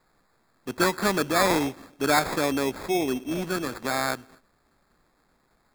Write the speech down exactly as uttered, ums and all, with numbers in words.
But there'll come a day that I shall know fully, even as God